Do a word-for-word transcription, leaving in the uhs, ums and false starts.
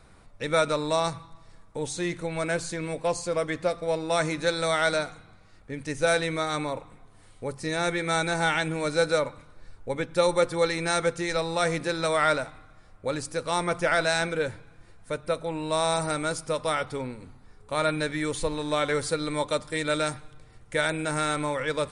عباد الله، أوصيكم ونفسي المقصر بتقوى الله جل وعلا بامتثال ما أمر واجتناب ما نهى عنه وزجر، وبالتوبة والإنابة إلى الله جل وعلا والاستقامة على أمره، فاتقوا الله ما استطعتم. قال النبي صلى الله عليه وسلم وقد قيل له: كأنها موعظة